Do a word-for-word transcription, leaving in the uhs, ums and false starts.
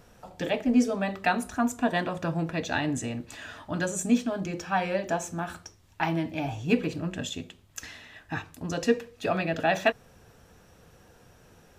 direkt in diesem Moment ganz transparent auf der Homepage einsehen. Und das ist nicht nur ein Detail, das macht einen erheblichen Unterschied. Ja, unser Tipp, die Omega drei Fett